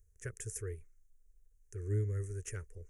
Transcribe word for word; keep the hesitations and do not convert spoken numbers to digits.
Chapter three. The Room Over the Chapel.